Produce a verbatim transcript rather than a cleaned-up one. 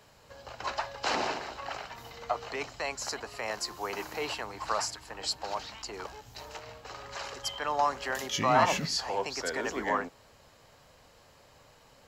A big thanks to the fans who've waited patiently for us to finish Spelunky two. It's been a long journey, Jeez, but I think it's going to be worth it.